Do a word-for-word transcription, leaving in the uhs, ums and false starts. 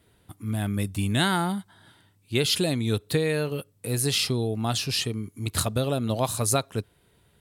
מהמדינה יש להם יותר איזשהו משהו שמתחבר להם נורא חזק